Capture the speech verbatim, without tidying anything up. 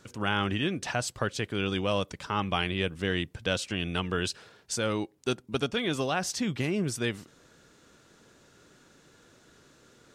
round. He didn't test particularly well at the combine. He had very pedestrian numbers. So, the, but the thing is, the last two games, they've